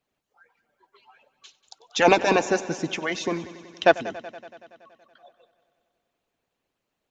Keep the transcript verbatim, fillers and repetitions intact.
Jonathan assessed the situation carefully.